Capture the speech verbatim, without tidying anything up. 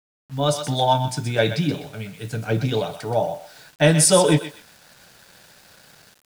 must belong to the ideal. I mean, it's an ideal after all. And so if